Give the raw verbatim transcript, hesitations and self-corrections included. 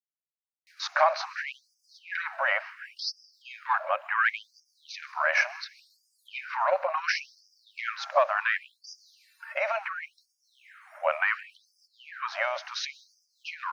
Concentrate. Brief. Department during operations for open ocean against other navies. Even during when navy was used to see